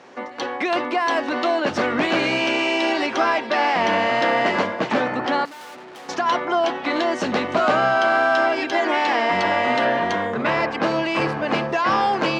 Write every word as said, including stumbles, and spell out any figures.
Good guys with bullets are really quite bad. The truth will come. Stop, look, and listen before you've been had. The magic policeman, he don't need